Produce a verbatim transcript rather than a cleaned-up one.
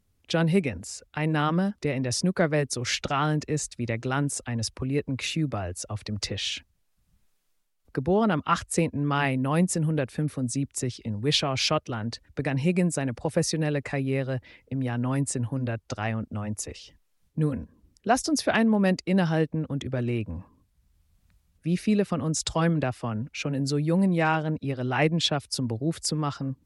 John Higgins, ein Name, der in der Snookerwelt so strahlend ist wie der Glanz eines polierten Cue-Balls auf dem Tisch. Geboren am achtzehnten Mai neunzehnhundertfünfundsiebzig in Wishaw, Schottland, begann Higgins seine professionelle Karriere im Jahr neunzehnhundertdreiundneunzig. Nun, lasst uns für einen Moment innehalten und überlegen. Wie viele von uns träumen davon, schon in so jungen Jahren ihre Leidenschaft zum Beruf zu machen